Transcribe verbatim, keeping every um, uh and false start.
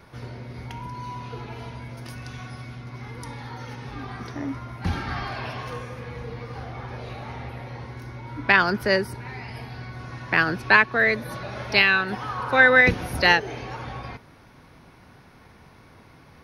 Okay. Balances. Balance backwards, down, forward, step.